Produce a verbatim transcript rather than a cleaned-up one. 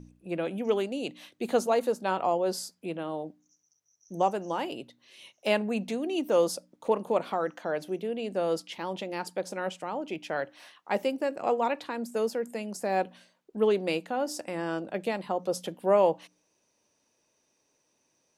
you know, you really need, because life is not always, you know, love and light. And we do need those quote unquote hard cards. We do need those challenging aspects in our astrology chart. I think that a lot of times those are things that really make us and again, help us to grow.